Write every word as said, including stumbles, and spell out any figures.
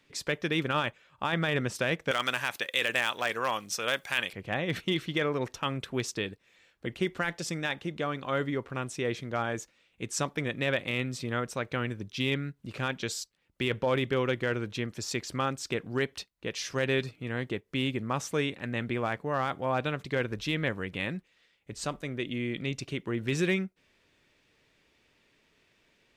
expected. Even I, I made a mistake that I'm going to have to edit out later on, so don't panic, okay? If, if you get a little tongue twisted. But keep practicing that. Keep going over your pronunciation, guys. It's something that never ends. You know, it's like going to the gym. You can't just be a bodybuilder, go to the gym for six months, get ripped, get shredded, you know, get big and muscly, and then be like, all right, well, I don't have to go to the gym ever again. It's something that you need to keep revisiting.